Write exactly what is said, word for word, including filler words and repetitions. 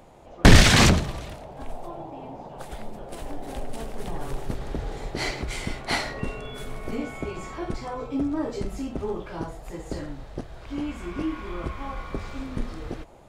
This is Hotel Emergency Broadcast System. Please leave your apartment immediately.